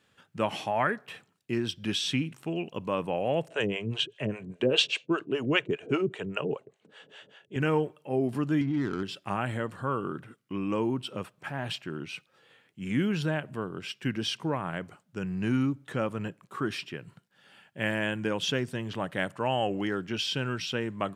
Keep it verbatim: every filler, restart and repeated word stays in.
The heart is deceitful above all things and desperately wicked. Who can know it? You know, over the years, I have heard loads of pastors use that verse to describe the new covenant Christian. And they'll say things like, after all, we are just sinners saved by